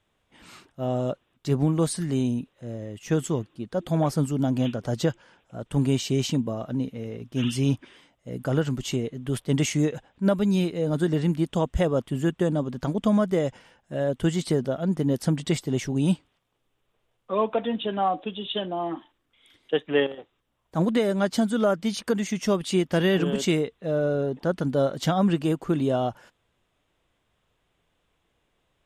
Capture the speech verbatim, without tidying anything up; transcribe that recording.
어 제분로슬리 최초기 다 토마선주 난겐다 다자 통계 셰신바 아니 겐지 갈르름부치 도스텐데슈 나바니 가조 레림디 토페바 투즈테나바데 당고 토마데 토지체다 안데네 참지테스텔 슈기 어 카틴체나 투지체나 테스텔 당고데 nga chanzula dichikadu shu chobchi tare rumbuchi ta tanda cha amrige khuliya